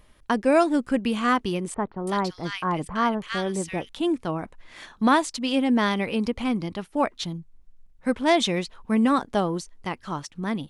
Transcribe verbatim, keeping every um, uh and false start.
A girl who could be happy in such a life as Ida Palliser lived at Kingthorpe must be in a manner independent of fortune. Her pleasures were not those that cost money.